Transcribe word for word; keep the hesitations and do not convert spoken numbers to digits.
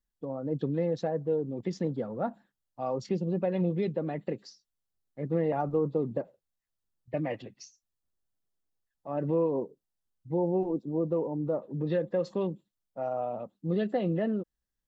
तो नहीं, तुमने शायद नोटिस नहीं किया होगा। अ, उसकी सबसे पहले मूवी है द मैट्रिक्स। अगर तुम्हें याद हो तो द द मैट्रिक्स। और वो वो वो वो तो उम्दा, मुझे लगता है उसको, आ, मुझे लगता है इंडियन